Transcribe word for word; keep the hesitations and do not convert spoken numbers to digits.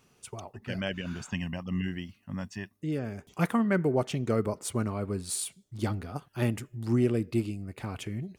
as well. Okay, yeah. Maybe I'm just thinking about the movie and that's it. Yeah. I can remember watching GoBots when I was younger and really digging the cartoon.